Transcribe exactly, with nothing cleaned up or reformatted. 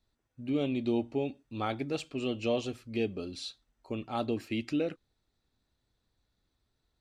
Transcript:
Due anni dopo, Magda sposò Joseph Goebbels, con Adolf Hitler